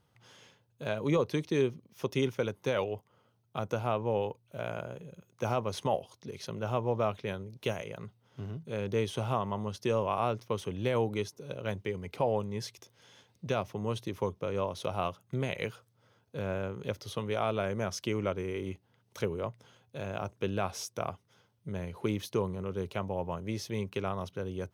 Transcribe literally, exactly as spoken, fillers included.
Och jag tyckte för tillfället då att det här var, det här var smart. Liksom. Det här var verkligen grejen. Mm. Det är så här man måste göra. Allt var så logiskt, rent biomekaniskt. Därför måste ju folk börja göra så här mer. Eftersom vi alla är mer skolade i, tror jag, att belasta med skivstången och det kan bara vara en viss vinkel, annars blir det jätte